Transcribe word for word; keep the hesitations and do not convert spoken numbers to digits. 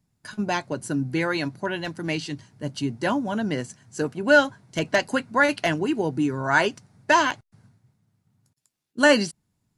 come back with some very important information that you don't want to miss. So if you will, take that quick break and we will be right back. Ladies